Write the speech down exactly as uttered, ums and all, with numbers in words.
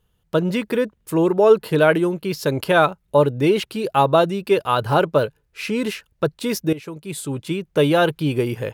पंजीकृत फ़्लोरबॉल खिलाड़ियों की संख्या और देश की आबादी के आधार पर शीर्ष पच्चीस देशों की सूची तैयार की गई है।